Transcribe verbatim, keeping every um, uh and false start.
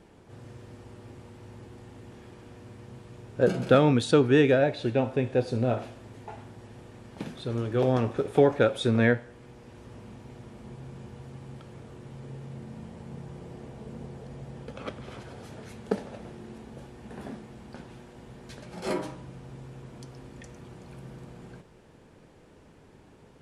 That dome is so big, I actually don't think that's enough. So I'm going to go on and put four cups in there.